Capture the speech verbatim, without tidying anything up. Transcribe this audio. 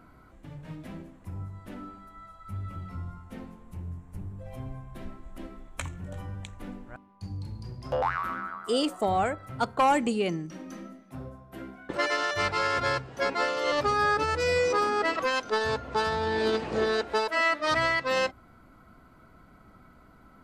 A for accordion.